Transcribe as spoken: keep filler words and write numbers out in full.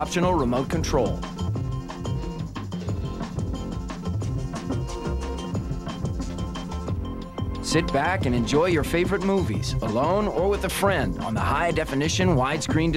Optional remote control. Sit back and enjoy your favorite movies, alone or with a friend, on the high-definition widescreen